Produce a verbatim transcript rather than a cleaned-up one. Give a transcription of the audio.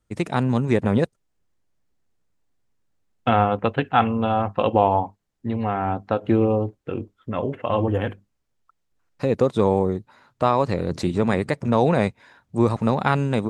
Thì thích ăn món Việt nào nhất? À, ta thích ăn ờ, phở bò, nhưng mà ta chưa tự nấu phở bao giờ hết. Thế thì tốt rồi. Tao có thể chỉ cho mày cái cách nấu này. Vừa học nấu ăn này,